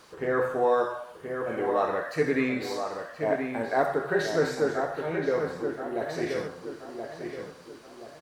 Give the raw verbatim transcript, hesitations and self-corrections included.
prepare for, prepare and do a lot of activities. A lot of activities. And after Christmas, there's after kind Christmas, of there's relaxation. relaxation.